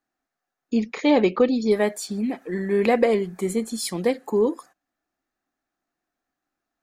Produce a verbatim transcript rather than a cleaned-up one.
Il crée avec Olivier Vatine le label des éditions Delcourt.